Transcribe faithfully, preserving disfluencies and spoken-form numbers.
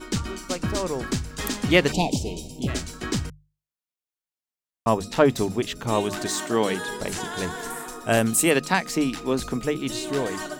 It's like total. Yeah, the taxi. Yeah. Car was totaled. Which car was destroyed, basically? Um, so yeah, the taxi was completely destroyed.